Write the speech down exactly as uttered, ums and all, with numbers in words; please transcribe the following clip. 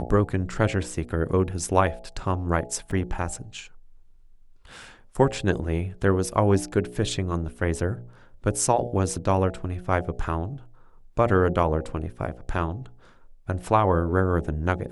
broken treasure seeker owed his life to Tom Wright's free passage. Fortunately, there was always good fishing on the Fraser, but salt was one dollar twenty-five a pound, butter one dollar twenty-five a pound, and flour rarer than nugget.